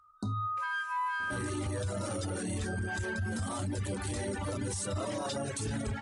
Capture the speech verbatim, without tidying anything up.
नानक के कम साथ